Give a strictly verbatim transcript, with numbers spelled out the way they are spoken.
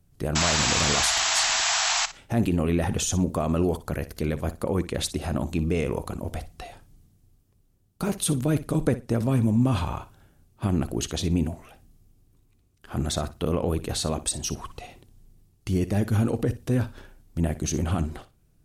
Teidän maine meidän lasketsi. Hänkin oli lähdössä mukaamme luokkaretkelle, vaikka oikeasti hän onkin B-luokan opettaja. Katso vaikka opettajan vaimon mahaa, Hanna kuiskasi minulle. Hanna saattoi olla oikeassa lapsen suhteen. Tietääköhän opettaja? Minä kysyin Hanna.